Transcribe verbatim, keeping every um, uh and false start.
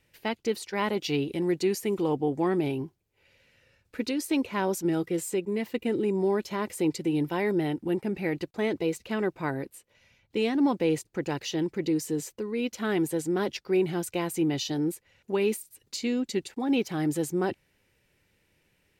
effective strategy in reducing global warming. Producing cow's milk is significantly more taxing to the environment when compared to plant-based counterparts. The animal-based production produces three times as much greenhouse gas emissions, wastes two to twenty times as much